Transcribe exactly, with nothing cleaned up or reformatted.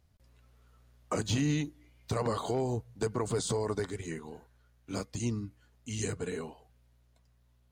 Allí trabajó de profesor de griego, latín y hebreo.